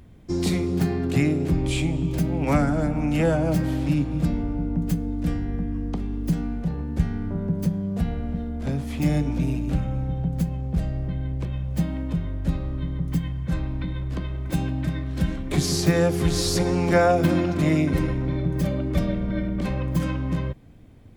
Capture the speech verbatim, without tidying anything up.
To get you on your feet, of your knees. Cause every single day